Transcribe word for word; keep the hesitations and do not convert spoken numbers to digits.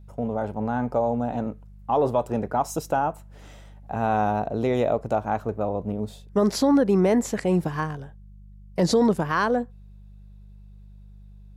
gronden waar ze vandaan komen en alles wat er in de kasten staat, uh, leer je elke dag eigenlijk wel wat nieuws. Want zonder die mensen geen verhalen. En zonder verhalen